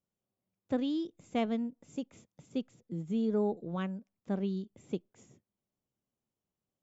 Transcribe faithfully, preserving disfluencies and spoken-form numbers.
three seven six six zero one three six